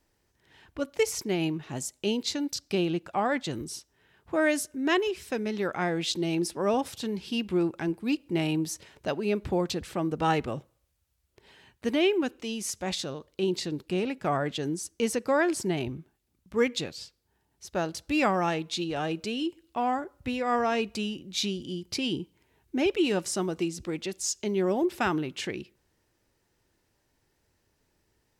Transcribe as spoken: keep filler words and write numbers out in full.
But this name has ancient Gaelic origins, whereas many familiar Irish names were often Hebrew and Greek names that we imported from the Bible. The name with these special ancient Gaelic origins is a girl's name, Bridget, spelled B R I G I D or B R I D G E T. Maybe you have some of these Bridgets in your own family tree.